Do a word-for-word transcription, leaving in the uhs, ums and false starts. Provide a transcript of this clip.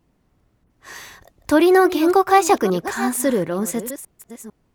鳥の言語解釈に関する論説